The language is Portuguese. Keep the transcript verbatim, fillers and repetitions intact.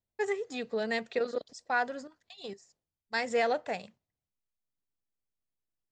Coisa ridícula, né? Porque os outros quadros não têm isso. Mas ela tem.